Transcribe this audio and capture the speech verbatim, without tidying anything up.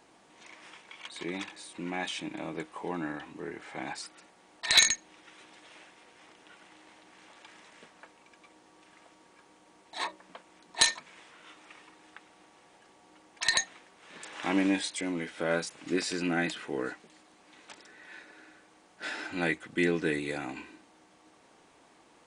See, smashing out of the corner very fast. I mean, extremely fast. This is nice for like build a um,